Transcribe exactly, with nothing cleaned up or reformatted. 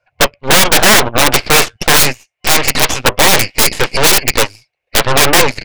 But lo and behold, one of the first places Percy touches the body, he takes a threat because everyone knows